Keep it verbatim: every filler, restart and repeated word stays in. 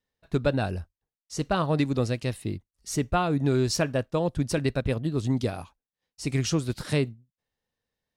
banal. C'est pas un rendez-vous dans un café. C'est pas une salle d'attente ou une salle des pas perdus dans une gare. C'est quelque chose de très